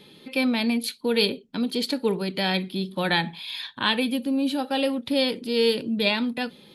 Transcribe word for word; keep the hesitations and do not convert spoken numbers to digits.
কে manage করে আমি চেষ্টা করব এটা আর কি করার। আর এই যে তুমি সকালে উঠে যে ব্যায়ামটা